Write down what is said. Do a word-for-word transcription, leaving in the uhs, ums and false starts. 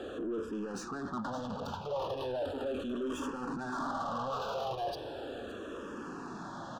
with the uh, scraper blade. Get any of that flaky loose stuff now.